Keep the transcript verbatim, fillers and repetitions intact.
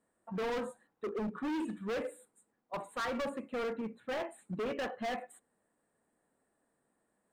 doors to increased risks of cybersecurity threats, data thefts,